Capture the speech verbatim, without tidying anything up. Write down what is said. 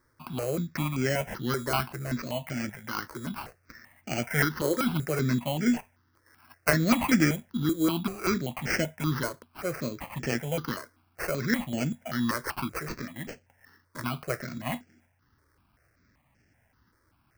mode, P D Fs, Word documents, all kinds of documents. Uh, create folders and put them in folders. And once you do, you will be able to set these up for folks to take a look at. So here's one, our next teacher standards, and I'll click on that.